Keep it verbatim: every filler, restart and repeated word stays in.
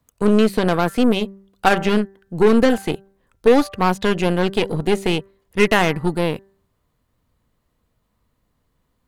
انیس سو نواسی میں ارجن گوندل سے پوسٹ ماسٹر جنرل کے عہدے سے ریٹائرڈ ہو گئے۔